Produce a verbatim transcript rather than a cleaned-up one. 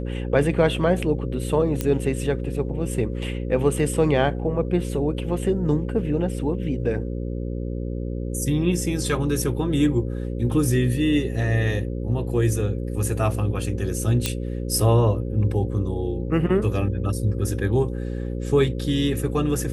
Mas o que eu acho mais louco dos sonhos, eu não sei se já aconteceu com você, é você sonhar com uma pessoa que você nunca viu na sua vida. Sim, sim, isso já aconteceu comigo. Inclusive, é, uma coisa que você estava falando que eu achei interessante, só um pouco no Uhum, tocar no assunto que você pegou, foi que foi quando você